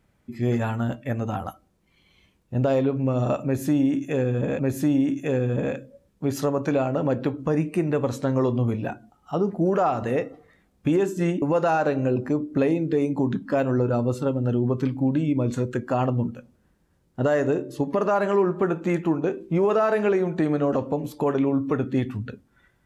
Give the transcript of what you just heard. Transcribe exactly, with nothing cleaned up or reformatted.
ാണ് എന്നതാണ്. എന്തായാലും മെസ്സി മെസ്സി വിശ്രമത്തിലാണ്, മറ്റു പരിക്കിൻ്റെ പ്രശ്നങ്ങളൊന്നുമില്ല. അതുകൂടാതെ P S G യുവതാരങ്ങൾക്ക് plain time കൊടുക്കാനുള്ള ഒരു അവസരം എന്ന രൂപത്തിൽ കൂടി ഈ മത്സരത്തെ കാണുന്നുണ്ട്. അതായത് സൂപ്പർ താരങ്ങൾ ഉൾപ്പെടുത്തിയിട്ടുണ്ട്, യുവതാരങ്ങളെയും ടീമിനോടൊപ്പം സ്ക്വാഡിൽ ഉൾപ്പെടുത്തിയിട്ടുണ്ട്.